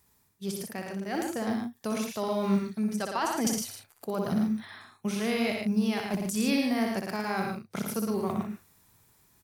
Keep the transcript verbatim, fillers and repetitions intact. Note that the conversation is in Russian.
есть такая тенденция, то, что безопасность кода уже не отдельная такая процедура.